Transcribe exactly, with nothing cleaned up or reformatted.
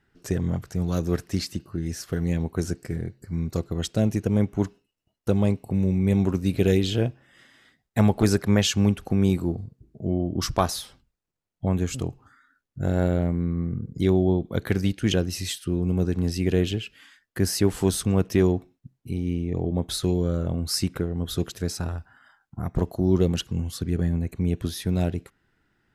tema, porque tem um lado artístico e isso para mim é uma coisa que, que me toca bastante, e também porque também como membro de igreja é uma coisa que mexe muito comigo, o, o espaço onde eu estou. Um, eu acredito, e já disse isto numa das minhas igrejas, que se eu fosse um ateu e, ou uma pessoa, um seeker, uma pessoa que estivesse à, à procura, mas que não sabia bem onde é que me ia posicionar e que